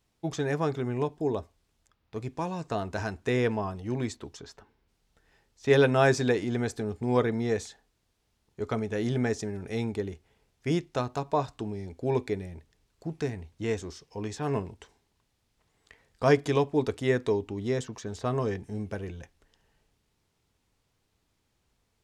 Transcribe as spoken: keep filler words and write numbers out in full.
Luuksen evankeliumin lopulla toki palataan tähän teemaan julistuksesta. Siellä naisille ilmestynyt nuori mies, joka mitä ilmeisimmin on enkeli, viittaa tapahtumien kulkeneen, kuten Jeesus oli sanonut. Kaikki lopulta kietoutuu Jeesuksen sanojen ympärille.